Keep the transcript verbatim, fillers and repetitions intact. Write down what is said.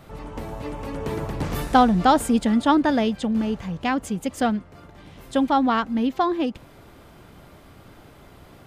多倫多市長莊德利仲未提交辭職信，中方話美方係